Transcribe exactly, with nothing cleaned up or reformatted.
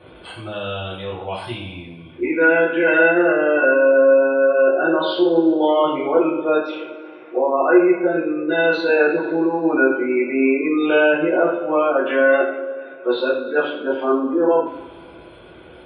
الرحمن الرحيم إذا جاء نصر الله والفتح ورأيت الناس يدخلون في دين الله أفواجا فسبح بحمد ربك